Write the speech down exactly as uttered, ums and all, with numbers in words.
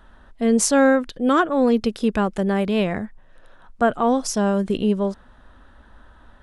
and served not only to keep out the night air, but also the evil